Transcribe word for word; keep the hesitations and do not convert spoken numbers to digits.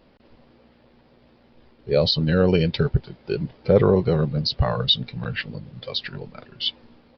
They also narrowly interpreted the federal government's powers in commercial and industrial matters.